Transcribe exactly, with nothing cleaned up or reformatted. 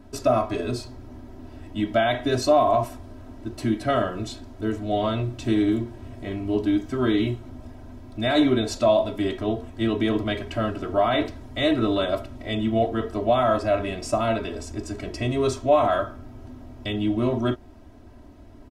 stop is. You back this off the two turns. There's one, two, and we'll do three. Now you would install it in the vehicle. It'll be able to make a turn to the right and to the left, and you won't rip the wires out of the inside of this. It's a continuous wire, and you will rip